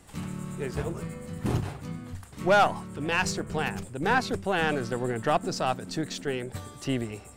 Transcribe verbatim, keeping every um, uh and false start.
You guys hold it? Well, the master plan. The master plan is that we're going to drop this off at Two Extreme T V.